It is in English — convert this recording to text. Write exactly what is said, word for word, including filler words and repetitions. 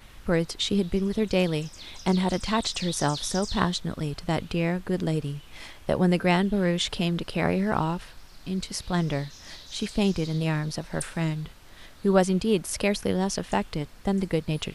Words she had been with her daily, and had attached herself so passionately to that dear, good lady, that when the grand barouche came to carry her off into splendor, she fainted in the arms of her friend, who was indeed scarcely less affected than the good-natured